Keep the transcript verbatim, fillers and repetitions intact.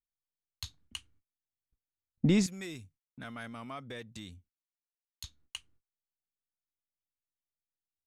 This May na my mama birthday.